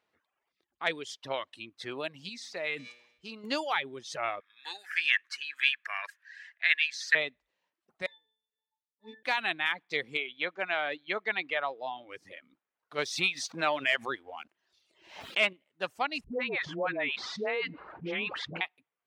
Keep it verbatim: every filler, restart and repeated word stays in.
I was talking to, and he said he knew I was a movie and T V buff, and he said, "We've got an actor here. You're gonna you're gonna get along with him because he's known everyone." And the funny thing is, when they said James